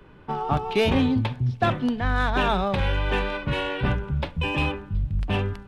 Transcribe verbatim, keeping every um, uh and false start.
I can't stop now.